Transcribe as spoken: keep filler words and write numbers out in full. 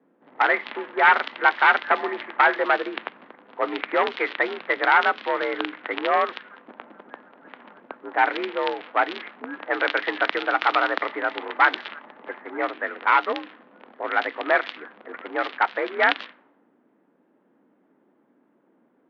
para estudiar la Carta Municipal de Madrid, comisión que está integrada por el señor Garrido Juaristi, en representación de la Cámara de Propiedad Urbana, el señor Delgado, por la de Comercio, el señor Capellas,